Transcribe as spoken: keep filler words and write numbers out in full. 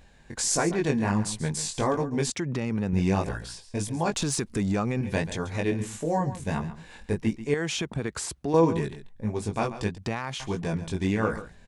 Excited announcements startled Mister Damon and the others, as much as if the young inventor had informed them that the airship had exploded and was about to dash with them to the Earth.